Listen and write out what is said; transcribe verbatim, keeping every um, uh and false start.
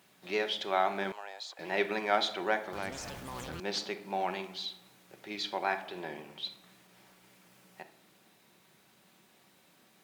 gives to our memories, enabling us to recollect the mystic mornings, the peaceful afternoons.